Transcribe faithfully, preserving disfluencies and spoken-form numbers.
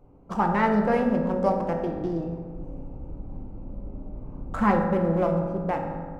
ก่อนหน้านี้ก็ยังเห็นทำตัวปกติดีใครไปรู้เราคิดแบบ